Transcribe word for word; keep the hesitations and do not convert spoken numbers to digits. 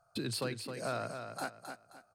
It's like, it's like uh, uh,